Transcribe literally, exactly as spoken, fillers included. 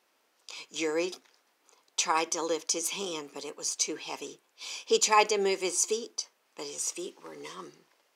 Yuri tried to lift his hand, but it was too heavy. He tried to move his feet, but his feet were numb.